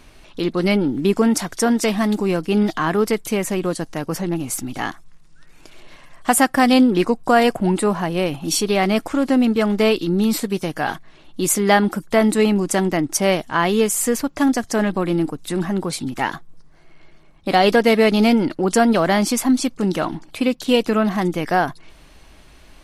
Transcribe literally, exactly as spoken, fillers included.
일부는 미군 작전 제한 구역인 알오제트에서 이루어졌다고 설명했습니다. 하사카는 미국과의 공조하에 시리아 내 쿠르드 민병대 인민수비대가 이슬람 극단주의 무장단체 아이에스 소탕작전을 벌이는 곳 중 한 곳입니다. 라이더 대변인은 오전 열한 시 삼십 분경 튀르키예 드론 한 대가